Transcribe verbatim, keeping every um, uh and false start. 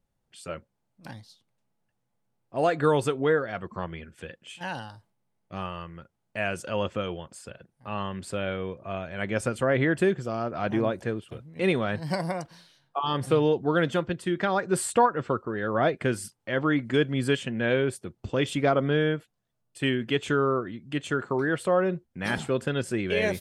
So nice. I like girls that wear Abercrombie and Fitch. Ah. Um, as L F O once said. Um, so uh, and I guess that's right here too, because I I do like Taylor Swift. Anyway. Um, so we're going to jump into kind of like the start of her career, right? Because every good musician knows the place you got to move to get your get your career started. Nashville, Tennessee, baby.